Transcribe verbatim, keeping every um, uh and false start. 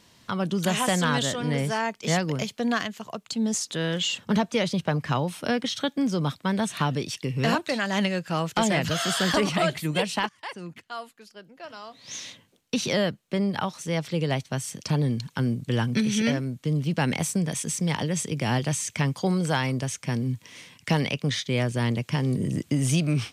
Aber du sagst der Nadel. Hast du mir schon nicht gesagt. Ich, ja, gut. ich bin da einfach optimistisch. Und habt ihr euch nicht beim Kauf äh, gestritten? So macht man das, habe ich gehört. Ich hab den alleine gekauft. Oh ja, das ist natürlich ein kluger Schachzug. Kauf gestritten, genau. Ich äh, bin auch sehr pflegeleicht, was Tannen anbelangt. Mhm. Ich ähm, bin wie beim Essen, das ist mir alles egal. Das kann krumm sein, das kann, kann Eckensteher sein, der kann sieben